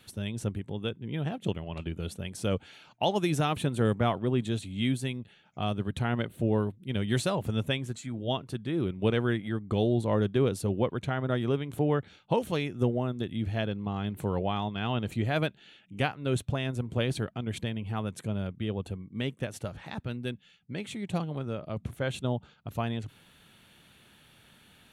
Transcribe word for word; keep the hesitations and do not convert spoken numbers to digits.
things. Some people that, you know, have children want to do those things. So all of these options are about really just using uh, the retirement for, you know, yourself and the things that you want to do and whatever your goals are to do it. So what retirement are you living for? Hopefully the one that you've had in mind for a while now. And if you haven't gotten those plans in place or understanding how that's going to be able to make that stuff happen, then make sure you're talking with a, a professional, a financial